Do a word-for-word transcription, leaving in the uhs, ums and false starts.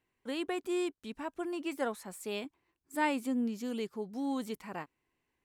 ओरैबायदि बिफाफोरनि गेजेराव सासे, जाय जोंनि जोलैखौ बुजिथारा!